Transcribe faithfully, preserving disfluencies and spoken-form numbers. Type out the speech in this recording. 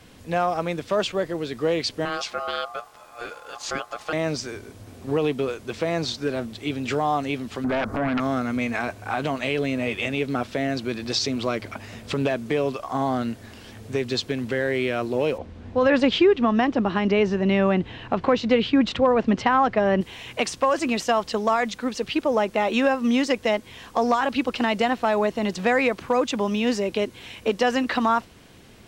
No, I mean, the first record was a great experience for me, but the, the fans really, the fans that I've even drawn, even from that point on, I mean, I, I don't alienate any of my fans, but it just seems like from that build on, they've just been very uh, loyal. Well, there's a huge momentum behind Days of the New, and of course you did a huge tour with Metallica, and exposing yourself to large groups of people like that. You have music that a lot of people can identify with, and it's very approachable music. It, it doesn't come off